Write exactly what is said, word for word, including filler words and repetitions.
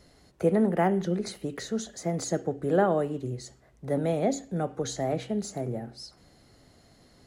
Tenen grans ulls fixos sense pupil·la o iris. De més, no posseeixen celles.